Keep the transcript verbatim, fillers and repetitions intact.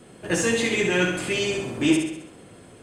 Essentially, there are three basic